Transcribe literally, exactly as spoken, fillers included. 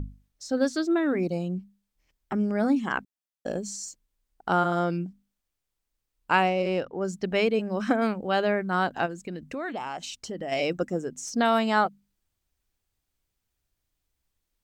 So this is my reading. I'm really happy with this. Um, I was debating whether or not I was going to DoorDash today because it's snowing out